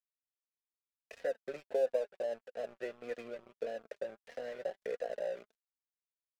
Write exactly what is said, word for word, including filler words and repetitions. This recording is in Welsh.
Treblu gofal plant am ddim i rieni blant mewn tai iechyd ar oed.